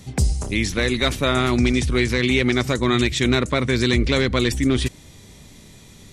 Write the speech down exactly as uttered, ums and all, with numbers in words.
Israel Gaza, un ministro israelí amenaza con anexionar partes del enclave palestino